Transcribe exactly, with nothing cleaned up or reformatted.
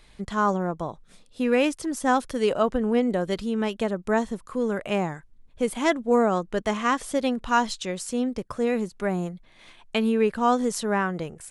intolerable. He raised himself to the open window that he might get a breath of cooler air. His head whirled, but the half-sitting posture seemed to clear his brain, and he recalled his surroundings.